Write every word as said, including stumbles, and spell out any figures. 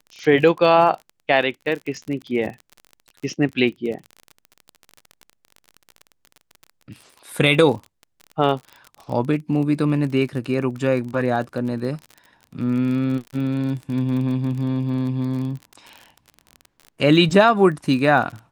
Fredo का character किसने किया है, किसने प्ले किया है? फ्रेडो? हाँ हॉबिट मूवी तो मैंने देख रखी है, रुक जाओ एक बार याद करने दे। एलिजा वुड थी क्या?